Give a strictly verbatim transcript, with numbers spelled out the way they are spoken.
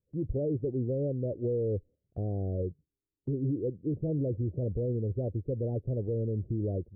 few plays that we ran that were, uh, he, he, it sounded like he was kind of blaming himself. He said that I kind of ran into, like,